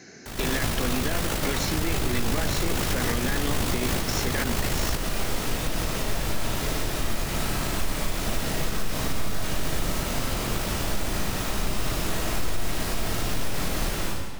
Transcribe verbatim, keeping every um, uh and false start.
En la actualidad reside en el Valle Ferrolano de Serantes.